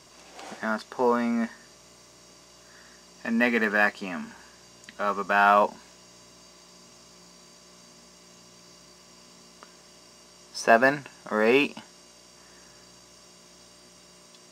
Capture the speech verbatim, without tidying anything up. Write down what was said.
Now it's pulling a negative vacuum of about seven or eight.